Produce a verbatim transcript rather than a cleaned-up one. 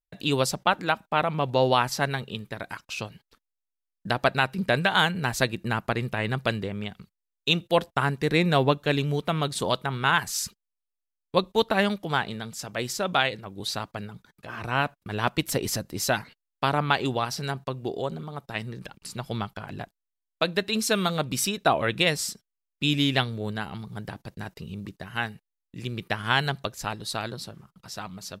at iwas sa potluck para mabawasan ang interaction. Dapat nating tandaan, nasa gitna pa rin tayo ng pandemya. Importante rin na huwag kalimutan magsuot ng mask. Huwag po tayong kumain ng sabay-sabay at nag-usapan ng kaharap malapit sa isa't isa para maiwasan ang pagbuo ng mga tiny drops na kumakalat. Pagdating sa mga bisita or guests, pili lang muna ang mga dapat nating imbitahan. Limitahan ang pagsalo-salo sa mga kasama sa